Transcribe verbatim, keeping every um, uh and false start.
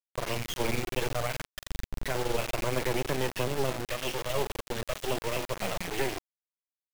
però em solem més endavant que la setmana que ve també tenen la vuitena jornada d'oportunitats laborals per cada projecte.